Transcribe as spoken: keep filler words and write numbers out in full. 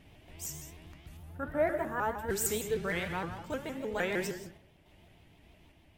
Prepare the hat to receive the brand by clipping the layers.